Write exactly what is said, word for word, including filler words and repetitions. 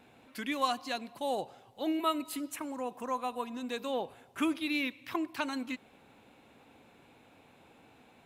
두려워하지 않고 엉망진창으로 걸어가고 있는데도 그 길이 평탄한 길,